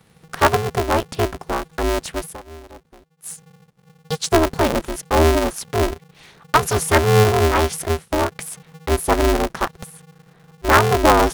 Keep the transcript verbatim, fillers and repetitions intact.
covered with a white tablecloth on which were seven little plates, each little plate with its own little spoon, also seven little knives and forks, and seven little cups. Round the walls